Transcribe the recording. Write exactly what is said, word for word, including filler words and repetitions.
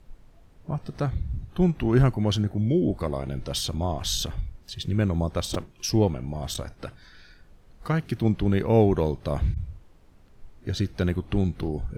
Tätä tuntuu ihan kuin mä olisin niin kuin muukalainen tässä maassa. Siis nimenomaan tässä Suomen maassa, että kaikki tuntuu niin oudolta. Ja sitten niin kuin tuntuu,